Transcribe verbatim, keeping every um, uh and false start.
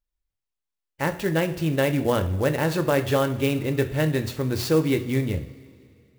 After nineteen ninety-one, when Azerbaijan gained independence from the Soviet Union,